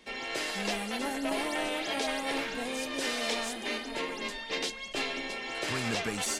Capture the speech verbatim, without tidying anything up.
Bring the bass.